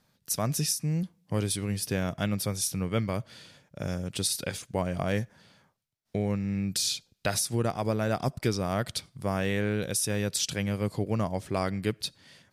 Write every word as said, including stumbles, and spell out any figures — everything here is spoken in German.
zwanzigsten Heute ist übrigens der einundzwanzigsten November, äh, just F Y I. Und das wurde aber leider abgesagt, weil es ja jetzt strengere Corona-Auflagen gibt